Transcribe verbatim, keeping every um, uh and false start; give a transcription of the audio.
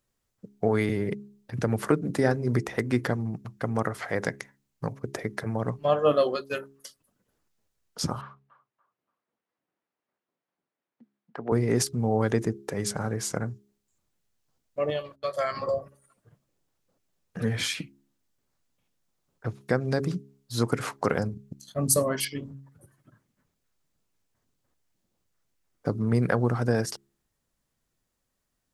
وانت المفروض يعني بتحج كم كم مرة في حياتك؟ المفروض تحج كم مرة؟ مرة لو قدرت. صح. طب وايه اسم والدة عيسى عليه السلام؟ مريم بنت عمران. ماشي. طب كم نبي ذكر في القرآن؟ خمسة وعشرين. طب مين أول واحدة أسلم؟